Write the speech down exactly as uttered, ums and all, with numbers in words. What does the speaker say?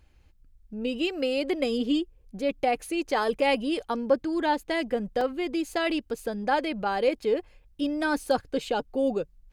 मिगी मेद नेईं ही जे टैक्सी चालकै गी अम्बत्तूर आस्तै गंतव्य दी साढ़ी पसंदा दे बारे च इन्ना सख्त शक्क होग।